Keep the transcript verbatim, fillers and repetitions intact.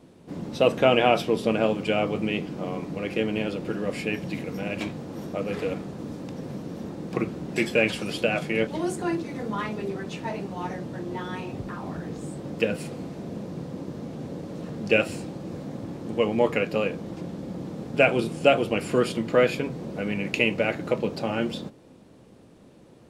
South County Hospital's done a hell of a job with me. Um, when I came in here, I was in pretty rough shape, as you can imagine. I'd like to put a big thanks for the staff here. What was going through your mind when you were treading water for nine hours? Death. Death. What more can I tell you? That was that was my first impression. I mean, it came back a couple of times.